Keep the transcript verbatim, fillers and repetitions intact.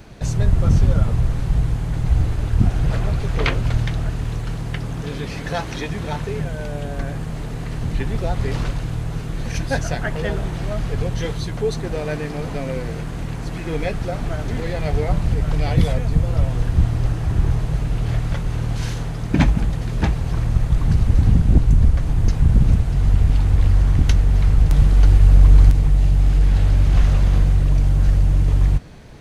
La semaine passée, j'ai dû gratter. Euh, j'ai dû gratter. C'est ça. À quel endroit? Et donc je suppose que dans, la, dans le speedomètre, là, bah, oui. Il doit y en avoir et qu'on arrive à du mal à avoir.